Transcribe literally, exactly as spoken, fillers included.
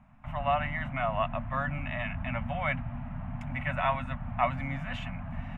for a lot of years, Mel, a burden and, and a void, because I was a I was a musician.